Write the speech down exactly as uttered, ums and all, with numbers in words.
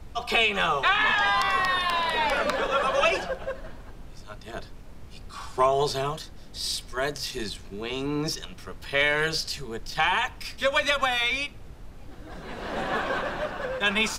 Volcano. Hey! Wait! He's not dead. He crawls out, spreads his wings, and prepares to attack. Yeah, wait, yeah, wait. Then he